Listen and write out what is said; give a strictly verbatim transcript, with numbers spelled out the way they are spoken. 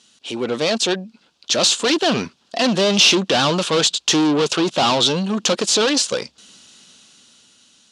he would have answered, just free them, and then shoot down the first two or three thousand who took it seriously.